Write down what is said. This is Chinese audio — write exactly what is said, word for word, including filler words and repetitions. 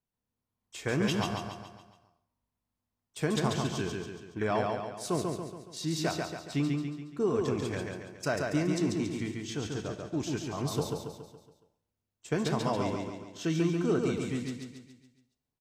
全场，全场是指辽、宋、西夏、金各政权在边境地区设置的布市场所。全场贸易是因各地区